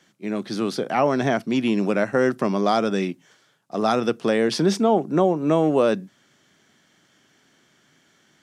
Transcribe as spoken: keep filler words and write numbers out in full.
you know, because it was an hour and a half meeting. And what I heard from a lot of the, a lot of the players, and it's no, no, no, uh,